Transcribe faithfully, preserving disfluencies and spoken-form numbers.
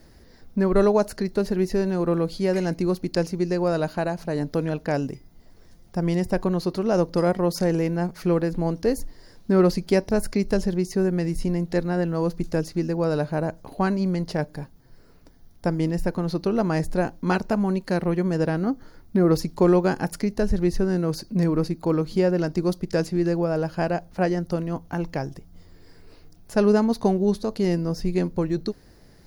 Neurólogo adscrito al Servicio de Neurología del antiguo Hospital Civil de Guadalajara, Fray Antonio Alcalde. También está con nosotros la doctora Rosa Elena Flores Montes, neuropsiquiatra adscrita al Servicio de Medicina Interna del nuevo Hospital Civil de Guadalajara, Juan I. Menchaca. También está con nosotros la maestra Marta Mónica Arroyo Medrano, neuropsicóloga adscrita al Servicio de Neuro- Neuropsicología del antiguo Hospital Civil de Guadalajara, Fray Antonio Alcalde. Saludamos con gusto a quienes nos siguen por YouTube.